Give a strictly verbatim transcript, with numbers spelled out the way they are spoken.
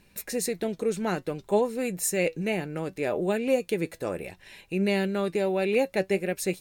Αύξηση των κρουσμάτων COVID σε Νέα Νότια Ουαλία και Βικτόρια. Η Νέα Νότια Ουαλία κατέγραψε